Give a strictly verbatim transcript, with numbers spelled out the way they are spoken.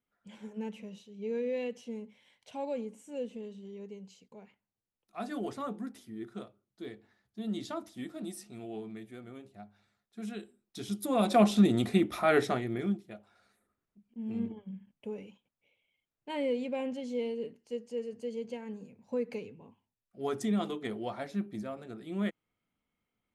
那确实一个月请超过一次，确实有点奇怪。而且我上的不是体育课，对，就是你上体育课你请我没觉得没问题啊，就是只是坐到教室里你可以趴着上也没问题啊。嗯，嗯，对。那也一般这些这这这这些假你会给吗？我尽量都给，我还是比较那个的，因为